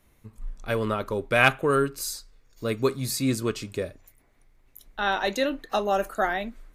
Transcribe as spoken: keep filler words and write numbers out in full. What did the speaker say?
I will not go backwards. Like, what you see is what you get. Uh, I did a lot of crying